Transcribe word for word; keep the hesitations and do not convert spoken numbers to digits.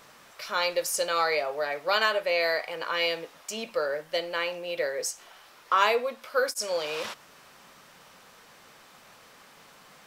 kind of scenario where I run out of air and I am deeper than nine meters, I would personally